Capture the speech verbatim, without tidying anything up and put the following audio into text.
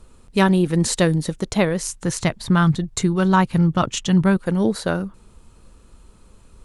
The uneven stones of the terrace the steps mounted to were lichen-blotched and broken also.